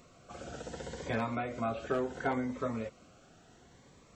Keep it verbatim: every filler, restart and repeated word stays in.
Can I make my stroke coming from the